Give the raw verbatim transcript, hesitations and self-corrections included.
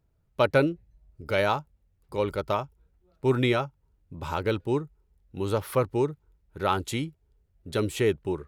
پٹن، گیا، کولکتہ، پورنیہ، بھاگلپور، مظفرپور، رانچی، جمشیدپور